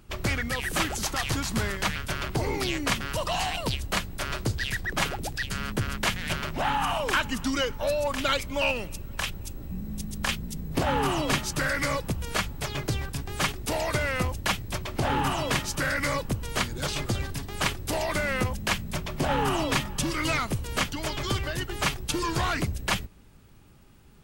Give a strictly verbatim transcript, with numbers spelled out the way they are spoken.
Ain't enough freaks to stop this man. I can do that all night long. Stand up. Fall down. Stand up. Yeah, that's right. Fall down. To the left. Doing good, baby. To the right.